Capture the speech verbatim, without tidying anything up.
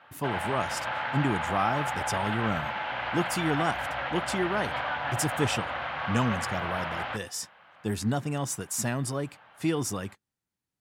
full of rust into a drive that's all your own. Look to your left. Look to your right. It's official. No one's got a ride like this. There's nothing else that sounds like, feels like,